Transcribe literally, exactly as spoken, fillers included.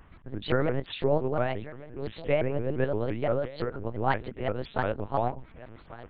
The German strolled away, was standing in the middle of the yellow circle of light at the other side of the hall.